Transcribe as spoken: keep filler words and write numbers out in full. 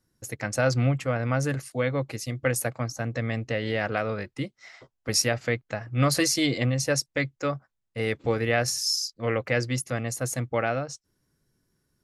te cansabas mucho, además del fuego que siempre está constantemente ahí al lado de ti, pues sí afecta. No sé si en ese aspecto eh, podrías, o lo que has visto en estas temporadas,